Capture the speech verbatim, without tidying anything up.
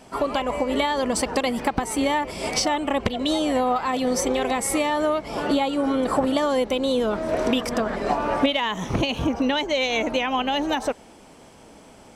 Junto a los jubilados, los sectores de discapacidad ya han reprimido, hay un señor gaseado y hay un jubilado detenido. Víctor. Mira, no es de, digamos, no es una sorpresa.